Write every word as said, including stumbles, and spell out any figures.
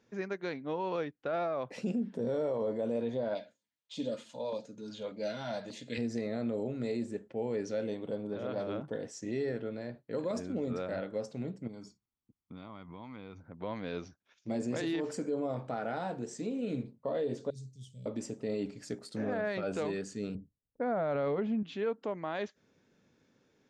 ainda ganhou e tal. Então, a galera já tira foto das jogadas e fica resenhando um mês depois, vai lembrando da jogada do Aham, parceiro, né? Eu gosto muito, cara, eu exato. gosto muito mesmo. Não, é bom mesmo, é bom mesmo. Mas aí você Aí, falou que você deu uma parada, assim? Quais, quais outros hobbies você tem aí? O que que você costuma é, então, fazer, assim? cara, hoje em dia eu tô mais